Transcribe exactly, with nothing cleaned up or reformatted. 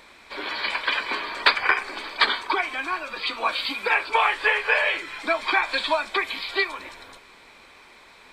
Great, now none of us can watch T V. That's my T V! No crap, that's why I'm freaking stealing it.